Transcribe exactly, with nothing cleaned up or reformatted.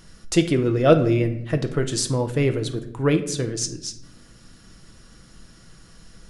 particularly ugly, and had to purchase small favors with great services.